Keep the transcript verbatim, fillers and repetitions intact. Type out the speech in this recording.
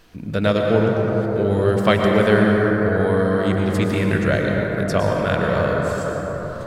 the Nether Portal, or fight the Wither, or even defeat the Ender Dragon. It's all a matter of